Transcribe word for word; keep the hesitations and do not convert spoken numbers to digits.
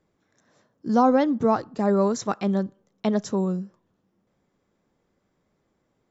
Lauren bought Gyros for Anatole